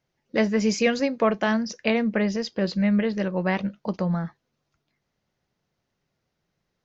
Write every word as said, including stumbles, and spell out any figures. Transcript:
Les decisions importants eren preses pels membres del govern otomà.